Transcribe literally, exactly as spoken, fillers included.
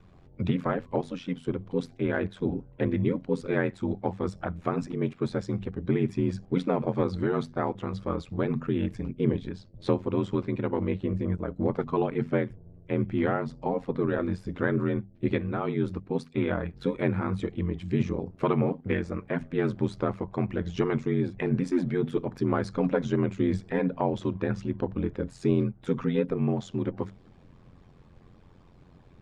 D five also ships with the Post A I tool, and the new Post A I tool offers advanced image processing capabilities, which now offers various style transfers when creating images. So for those who are thinking about making things like watercolor effect, N P Rs, or photorealistic rendering, you can now use the Post A I to enhance your image visual. Furthermore, there's an F P S booster for complex geometries, and this is built to optimize complex geometries and also densely populated scene to create a more smoother performance.